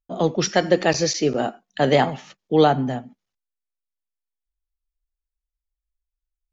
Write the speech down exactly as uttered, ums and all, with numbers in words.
Al costat de casa seva, a Delft, Holanda.